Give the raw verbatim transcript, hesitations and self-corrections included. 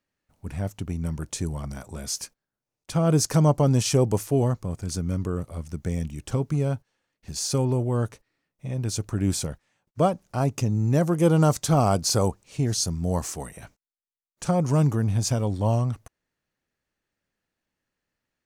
would have to be number two on that list. Todd has come up on this show before, both as a member of the band Utopia, his solo work, and as a producer. But I can never get enough Todd, so here's some more for you. Todd Rundgren has had a long